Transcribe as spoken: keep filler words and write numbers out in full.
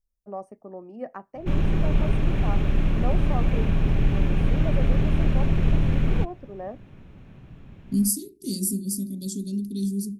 Nossa economia, até nisso vai facilitar. Não só acredito que você, mas às vezes você joga o prejuízo para o outro, né. Com certeza, você acaba jogando prejuízo